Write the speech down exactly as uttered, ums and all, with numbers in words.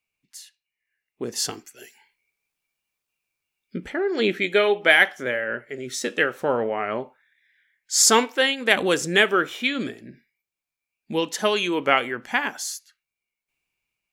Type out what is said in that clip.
with something. Apparently, if you go back there and you sit there for a while, something that was never human will tell you about your past.